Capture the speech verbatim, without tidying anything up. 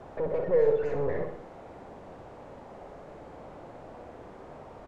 เป็นกระเทยทำนะ